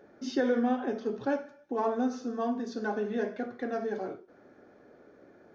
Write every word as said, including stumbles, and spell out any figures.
Initialement être prête pour un lancement dès son arrivée à Cap Canaveral.